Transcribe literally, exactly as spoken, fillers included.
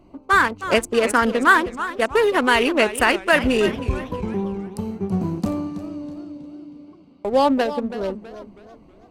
पाँच S B S on demand या फिर हमारी वेबसाइट पर भी। Warm welcome to